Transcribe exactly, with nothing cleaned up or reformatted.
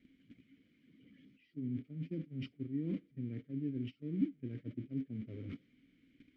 Su infancia transcurrió en la Calle del Sol de la capital cántabra.